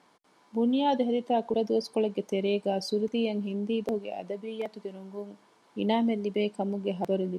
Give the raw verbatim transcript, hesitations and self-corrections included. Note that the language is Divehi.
ބުންޔާދު ހެދިތާ ކުޑަދުވަސްކޮޅެއްގެ ތެރޭގައި ސުރުދީއަށް ހިންދީ ބަހުގެ އަދަބިއްޔާތުގެ ނުންގުން އިނާމެއް ލިބޭ ކަމުގެ ހަބަރު ލިބިފަ